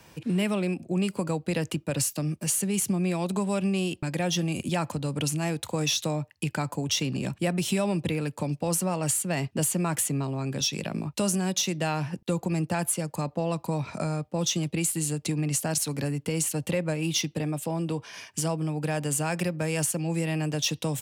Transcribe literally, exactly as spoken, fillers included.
Ne volim u nikoga upirati prstom. Svi smo mi odgovorni, a građani jako dobro znaju tko je što i kako učinio. Ja bih i ovom prilikom pozvala sve da se maksimalno angažiramo. To znači da dokumentacija koja polako uh, počinje pristizati u Ministarstvo graditeljstva treba ići prema Fondu za obnovu grada Zagreba i ja sam uvjerena da će to